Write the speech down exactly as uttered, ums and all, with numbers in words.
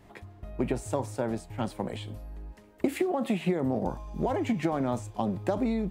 with your self-service transformation. If you want to hear more, why don't you join us on w